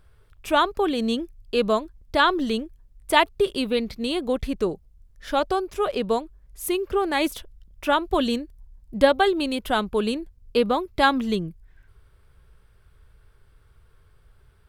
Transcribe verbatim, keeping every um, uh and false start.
Trampolining এবং tumbling চারটি event নিয়ে গঠিত, স্বতন্ত্র এবং synchronised trampoline, double mini trampoline এবং টাম্বলিং।